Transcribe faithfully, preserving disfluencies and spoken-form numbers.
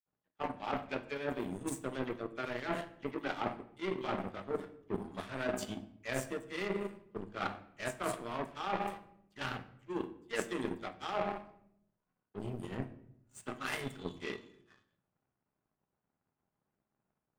हम बात करते रहे तो यूं समय निकलता रहेगा, लेकिन मैं आपको एक बात बता दूं कि महाराज जी ऐसे थे, उनका ऐसा स्वभाव था, जहां जो जैसे मिलता था उन्हीं में समाहित होके